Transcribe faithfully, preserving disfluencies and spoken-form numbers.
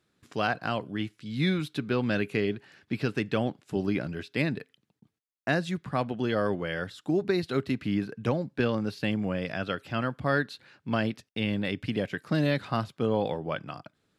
flat out refuse to bill Medicaid because they don't fully understand it. As you probably are aware, school-based O T Ps don't bill in the same way as our counterparts might in a pediatric clinic, hospital, or whatnot.